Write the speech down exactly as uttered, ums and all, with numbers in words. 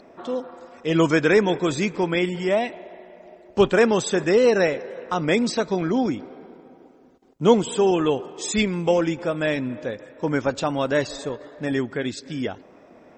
e lo vedremo così come Egli è, potremo sedere a mensa con Lui, non solo simbolicamente come facciamo adesso nell'Eucaristia,